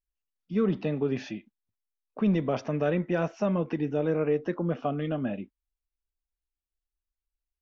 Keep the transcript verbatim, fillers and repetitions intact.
Io ritengo di sì. Quindi basta andare in piazza ma utilizzare la rete come fanno in America.